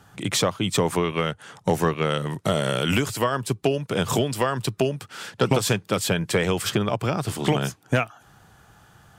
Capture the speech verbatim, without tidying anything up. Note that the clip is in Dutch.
Ik zag iets over, uh, over uh, uh, luchtwarmtepomp en grondwarmtepomp. Dat, dat, zijn, dat zijn twee heel verschillende apparaten volgens Klopt, mij. Ja.